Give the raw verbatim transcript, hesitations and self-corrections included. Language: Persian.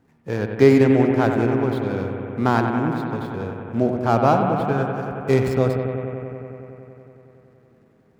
غیر منتظره باشه، ملموس باشه، معتبر باشه، احساس